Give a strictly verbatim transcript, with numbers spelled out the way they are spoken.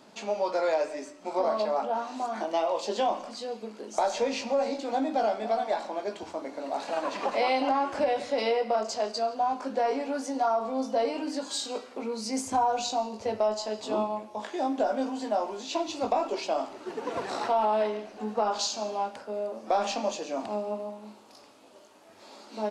شما مادرای عزیز مبارک شما. نه آشه جان. کجا بردیست؟ بچهای شما را هیچ نمیبرم میبرم یک خانه توفه میکنم اخرانش. نه که خیلی بچه جان نه که دایی روزی نوروز دایی روزی خوش روزی سهر شام بته بچه جان. آخی هم دمی روزی نوروزی چند چیز بعد داشتم. خیلی ببخشم که. بخشم آشه جان.